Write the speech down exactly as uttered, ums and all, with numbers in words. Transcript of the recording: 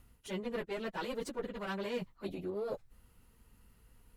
ட்ரெண்டுங்கிற பேர்ல தலையை வச்சு போட்டுக்கிட்டு வராங்களே, ஐயோ.